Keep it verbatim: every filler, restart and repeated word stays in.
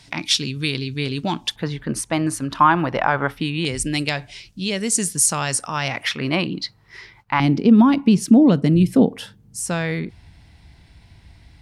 actually really, really want, because you can spend some time with it over a few years and then go, yeah, this is the size I actually need. And it might be smaller than you thought. So